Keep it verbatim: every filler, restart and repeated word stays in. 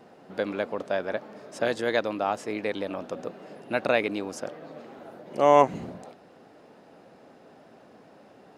ಬೆಂಬಲ ಕೊಡ್ತಾ ಇದ್ದಾರೆ. ಸಹಜವಾಗಿ ಅದೊಂದು ಆಸೆ ಈಡೇರಲಿ ಅನ್ನುವಂಥದ್ದು. ನಟರಾಗಿ ನೀವು ಸರ್?